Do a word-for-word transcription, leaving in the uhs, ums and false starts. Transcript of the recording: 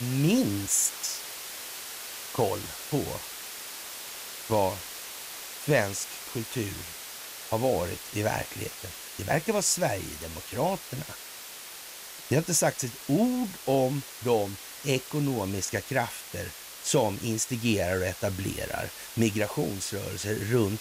minst koll på vad svensk kultur har varit i verkligheten. Det verkar vara Sverigedemokraterna. Det har inte sagts ett ord om de ekonomiska krafter som instigerar och etablerar migrationsrörelser runt